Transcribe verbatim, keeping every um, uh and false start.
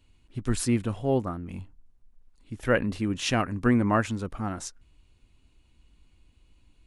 He perceived a hold on me. He threatened he would shout and bring the Martians upon us.